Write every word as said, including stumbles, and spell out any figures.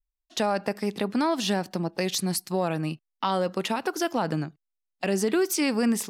що такий трибунал вже автоматично створений, але початок закладено. Резолюції винесли